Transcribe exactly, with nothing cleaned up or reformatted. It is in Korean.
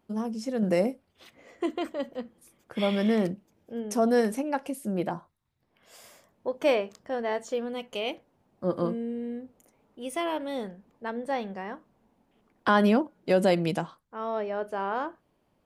그건 하기 싫은데. 그러면은 음. 저는 생각했습니다. 오케이. 그럼 내가 질문할게. 어, 어. 음, 이 사람은 남자인가요? 아니요, 여자입니다. 어, 여자.